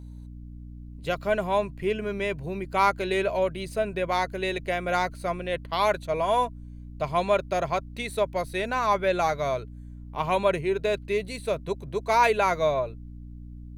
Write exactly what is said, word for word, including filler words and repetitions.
जखन हम फिल्ममे भूमिकाक लेल ऑडिशन देबाक लेल कैमराक सामने ठाढ़ छलहुँ तऽ हमर तरहत्थीसँ पसेना आबय लागल आ हमर हृदय तेजीसँ धुकधुकाय लागल।